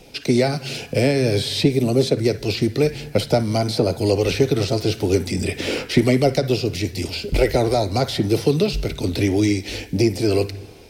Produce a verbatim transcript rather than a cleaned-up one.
que hi ha, eh, sigui el més aviat possible, està en mans de la col·laboració que nosaltres puguem tindre. O sigui, m'he marcat dos objectius. Recaudar el màxim de fons per contribuir dintre de lo